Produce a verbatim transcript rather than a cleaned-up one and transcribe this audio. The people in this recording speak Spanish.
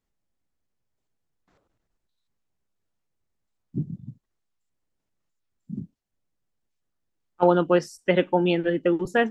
Ah, bueno, pues te recomiendo, si te gusta